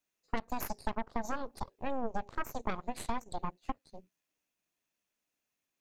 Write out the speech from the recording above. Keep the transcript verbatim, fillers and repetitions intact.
Pointer ce qui représente une des principales richesses de la Turquie.